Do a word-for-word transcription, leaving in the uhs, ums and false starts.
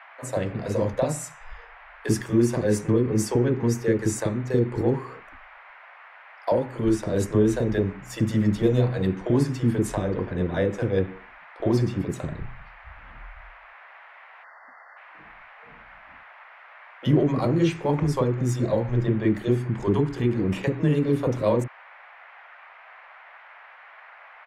Zeichen. Also auch das ist größer als null und somit muss der gesamte Bruch auch größer als null sein, denn sie dividieren ja eine positive Zahl durch eine weitere positive Zahl. Wie oben angesprochen, sollten Sie auch mit den Begriffen Produktregel und Kettenregel vertraut sein.